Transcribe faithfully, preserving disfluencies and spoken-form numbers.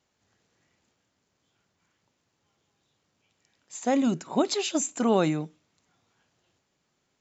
салют хочешь устрою